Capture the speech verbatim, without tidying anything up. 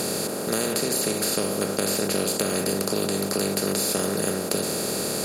Ninety-six of the passengers died, including Clinton's son and the